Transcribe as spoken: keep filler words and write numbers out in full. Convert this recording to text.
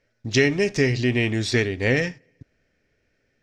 Cennet ehlinin üzerine